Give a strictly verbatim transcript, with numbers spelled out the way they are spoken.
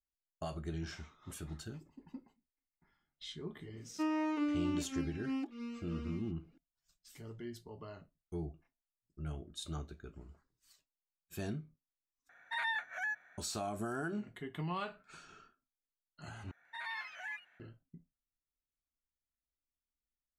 Baba Ganoush and Fiddletip. Showcase. Pain Distributor. Mm-hmm. Got a baseball bat. Oh, no, it's not the good one. Finn. Sovereign. Okay, come on.